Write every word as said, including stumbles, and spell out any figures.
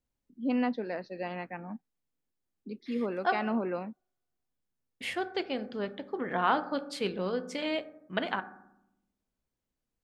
ঘেন্না চলে আসে, জানি না কেন, যে কি হলো, কেন হলো। সত্যি কিন্তু একটা খুব রাগ হচ্ছিল যে মানে